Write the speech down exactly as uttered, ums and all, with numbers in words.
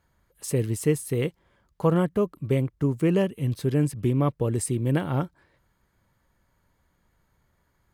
Services ᱥᱮ Karnataka bank two-wheeler insurance ᱵᱤᱢᱟᱹ policy ᱢᱮᱱᱟᱜᱼᱟ ?